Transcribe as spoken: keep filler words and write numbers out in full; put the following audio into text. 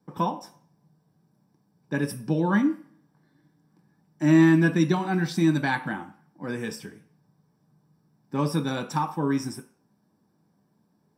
difficult, that it's boring, and that they don't understand the background or the history. Those are the top four reasons that